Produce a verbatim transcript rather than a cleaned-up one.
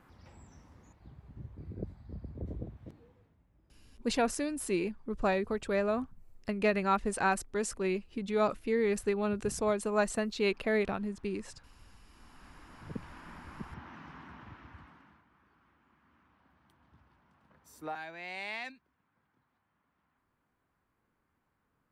"We shall soon see," replied Corchuelo, and getting off his ass briskly, he drew out furiously one of the swords the licentiate carried on his beast. "Slow him!"